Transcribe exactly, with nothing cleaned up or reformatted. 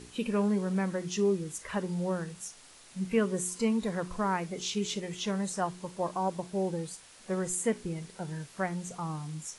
She could only remember Julia's cutting words, and feel the sting to her pride that she should have shown herself before all beholders the recipient of her friend's alms.